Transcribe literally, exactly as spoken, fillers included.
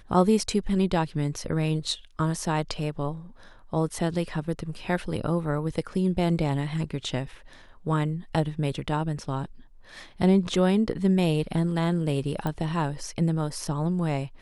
All these two-penny documents arranged on a side table, old Sedley covered them carefully over with a clean bandana handkerchief, one out of Major Dobbin's lot, and enjoined the maid and landlady of the house in the most solemn way